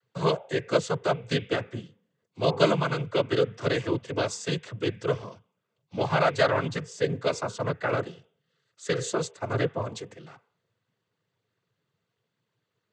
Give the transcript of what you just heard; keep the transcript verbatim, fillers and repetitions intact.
ଏକ ଶତାବ୍ଦୀ ବ୍ୟାପୀ ମୋଗଲମାନଙ୍କ ବିରୁଦ୍ଧରେ ହେଉଥିବା ଶିଖ ବିଦ୍ରୋହ ମହାରାଜା ରଣଜିତ ସିଂଙ୍କ ଶାସନ କାଳରେ ଶୀର୍ଷ ସ୍ଥାନରେ ପହଞ୍ଚିଥିଲା।